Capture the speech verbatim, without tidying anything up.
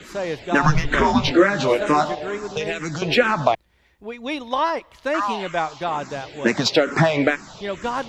say is God. Never get college graduate thought they'd have a good job by. We we like thinking about God that way. They can start paying back. You know, God